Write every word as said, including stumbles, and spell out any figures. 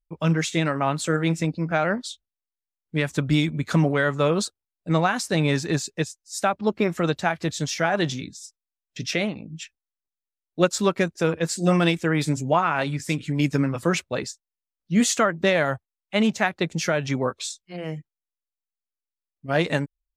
understand our non-serving thinking patterns. We have to be become aware of those. And the last thing is, is, is stop looking for the tactics and strategies to change. Let's look at the, let's eliminate the reasons why you think you need them in the first place. You start there, any tactic and strategy works. Mm. Right? And